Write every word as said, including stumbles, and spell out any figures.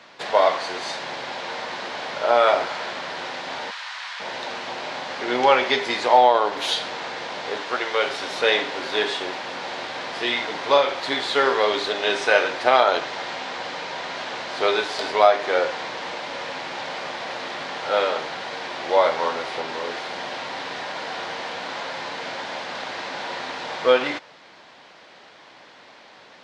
boxes. Uh, we want to get these arms in pretty much the same position. So you can plug two servos in this at a time. So this is like a uh, Y harness almost. But you